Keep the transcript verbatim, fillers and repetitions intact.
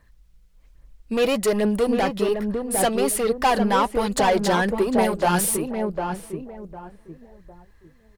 ਮੇਰੇ ਜਨਮਦਿਨ ਦਾ ਕੇਕ ਸਮੇਂ ਸਿਰ ਘਰ ਨਾ ਪਹੁੰਚਾਏ ਜਾਣ 'ਤੇ ਮੈਂ ਉਦਾਸ ਸੀ।